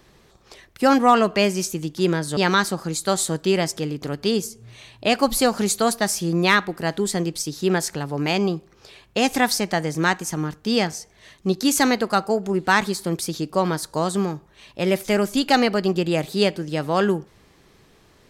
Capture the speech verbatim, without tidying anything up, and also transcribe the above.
Ποιον ρόλο παίζει στη δική μας ζωή για μας ο Χριστός σωτήρας και λυτρωτής? Έκοψε ο Χριστός τα σχοινιά που κρατούσαν την ψυχή μας σκλαβωμένη. Έθραυσε τα δεσμά της αμαρτίας. Νικήσαμε το κακό που υπάρχει στον ψυχικό μας κόσμο. Ελευθερωθήκαμε από την κυριαρχία του διαβόλου.